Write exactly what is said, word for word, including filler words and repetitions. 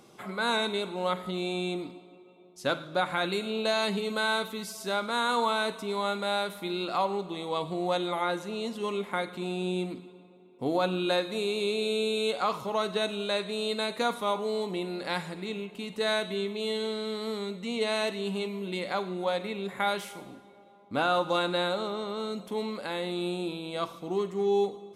الرحمن الرحيم سبح لله ما في السماوات وما في الأرض وهو العزيز الحكيم هو الذي أخرج الذين كفروا من أهل الكتاب من ديارهم لأول الحشر ما ظننتم أن يخرجوا